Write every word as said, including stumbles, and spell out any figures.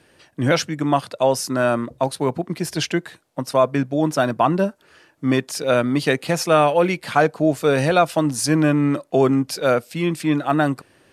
ein Hörspiel gemacht aus einem Augsburger Puppenkiste-Stück, und zwar Bilbo und seine Bande, mit äh, Michael Kessler, Olli Kalkofe, Hella von Sinnen und äh, vielen, vielen anderen